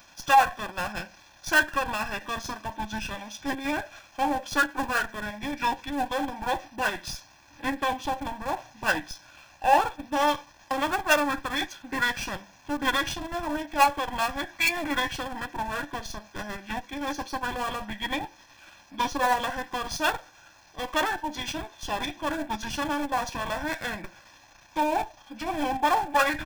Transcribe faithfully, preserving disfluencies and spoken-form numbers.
Start करना है, set करना है कर्सर का पोजीशन। उसके लिए हम ऑफसेट प्रोवाइड करेंगे जो कि होगा number of bytes, in terms of number of bytes. और the another parameter is direction. तो डायरेक्शन में हमें क्या करना है, तीन डायरेक्शन हमें प्रोवाइड कर सकते हैं, जो कि है सबसे पहले वाला बिगिनिंग, दूसरा वाला है cursor current position sorry current position and last वाला है एंड। तो जो नंबर ऑफ बाइट